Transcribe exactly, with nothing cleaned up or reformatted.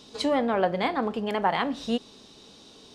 എന്നുള്ളതിനെ നമുക്കിങ്ങനെ പറയാം, ഹി